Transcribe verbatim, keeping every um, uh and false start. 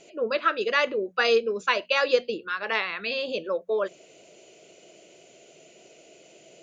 หนูไม่ทำอีกก็ได้หนูไปหนูใส่แก้วเยติมาก็ได้ไม่ให้เห็นโลโก้